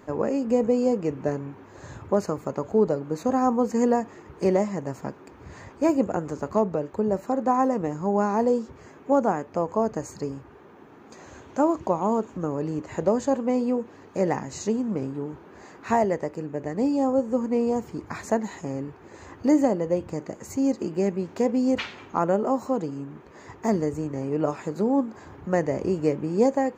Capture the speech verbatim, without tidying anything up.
وإيجابية جدا، وسوف تقودك بسرعة مذهلة إلى هدفك. يجب أن تتقبل كل فرد على ما هو عليه، وضع الطاقة تسري. توقعات مواليد إحدى عشر مايو إلى عشرين مايو. حالتك البدنية والذهنية في أحسن حال، لذا لديك تأثير إيجابي كبير على الآخرين الذين يلاحظون مدى إيجابيتك